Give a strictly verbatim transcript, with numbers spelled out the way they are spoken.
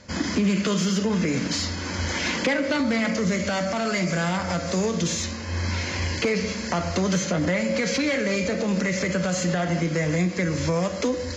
e de todos os governos. Quero também aproveitar para lembrar a todos, que, a todas também, que fui eleita como prefeita da cidade de Belém pelo voto